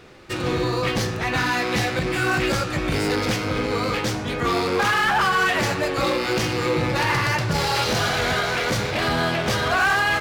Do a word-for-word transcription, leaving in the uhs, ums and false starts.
And I never knew a girl could be such a fool. You broke my heart and the golden rule.